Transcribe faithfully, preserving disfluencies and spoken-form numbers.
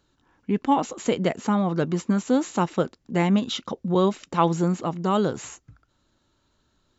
reports said that some of the businesses suffered damage worth thousands of dollars